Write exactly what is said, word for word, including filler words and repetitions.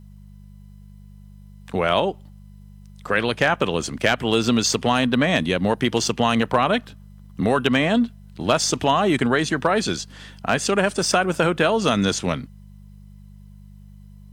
Well, cradle of capitalism. Capitalism is supply and demand. You have more people supplying a product, more demand, less supply, you can raise your prices. I sort of have to side with the hotels on this one.